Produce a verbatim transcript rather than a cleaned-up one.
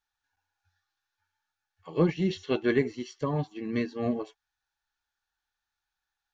Registre de l'existence d'une maison hospitalière.